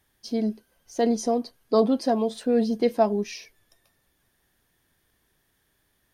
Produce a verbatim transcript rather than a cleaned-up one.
Mathilde, salissante, n'en doute sa monstruosité farouche.